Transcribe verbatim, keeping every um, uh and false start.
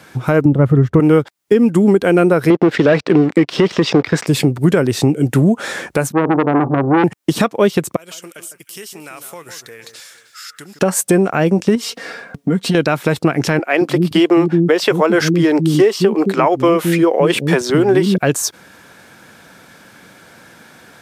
halben, dreiviertel Stunde im Du miteinander reden, vielleicht im kirchlichen, christlichen, brüderlichen Du. Das werden wir dann nochmal sehen. Ich habe euch jetzt beide schon als kirchennah vorgestellt. Stimmt das denn eigentlich? Möchtet ihr da vielleicht mal einen kleinen Einblick geben? Welche Rolle spielen Kirche und Glaube für euch persönlich als